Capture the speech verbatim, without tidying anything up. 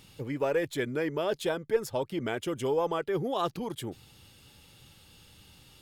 રવિવારે ચેન્નઈમાં champions hockey મેચો જોવા માટે હું આતુર છું.